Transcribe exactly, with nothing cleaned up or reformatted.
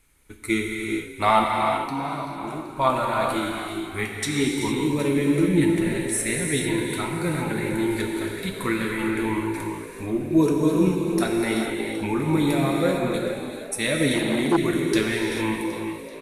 நான் ஆத்மா உறுப்பாளராகி வெற்றியை கொண்டு வர வேண்டும் என்ற சேவையின் கங்கணங்களை நீங்கள் கட்டிக்கொள்ள வேண்டும். ஒவ்வொருவரும் தன்னை முழுமையாக சேவையில் ஈடுபடுத்த வேண்டும்.